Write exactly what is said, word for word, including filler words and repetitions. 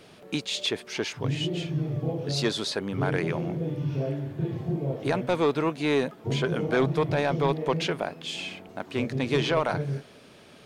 Idźcie w przyszłość z Jezusem i Maryją. Jan Paweł drugi był tutaj, aby odpoczywać na pięknych jeziorach.